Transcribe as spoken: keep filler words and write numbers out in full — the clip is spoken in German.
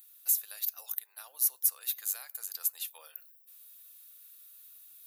das vielleicht auch genau so zu euch gesagt, dass sie das nicht wollen.